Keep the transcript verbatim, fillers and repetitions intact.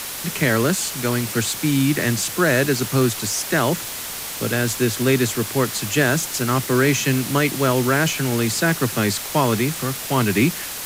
careless, going for speed and spread as opposed to stealth, but as this latest report suggests, an operation might well rationally sacrifice quality for quantity,